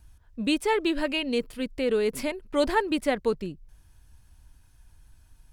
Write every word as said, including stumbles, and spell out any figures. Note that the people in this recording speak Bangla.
বিচার বিভাগের নেতৃত্বে রয়েছেন প্রধান বিচারপতি।